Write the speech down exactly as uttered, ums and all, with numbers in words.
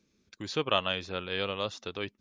Kui sõbranaisel ei ole laste toitmiseks